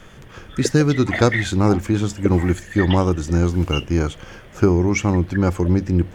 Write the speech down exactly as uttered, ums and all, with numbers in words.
Πιστεύετε ότι κάποιοι συνάδελφοί σας στην κοινοβουλευτική ομάδα της Νέας Δημοκρατίας θεωρούσαν ότι με αφορμή την